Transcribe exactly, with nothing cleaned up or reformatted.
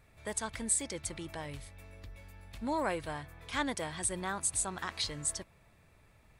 that are considered to be both. Moreover, Canada has announced some actions to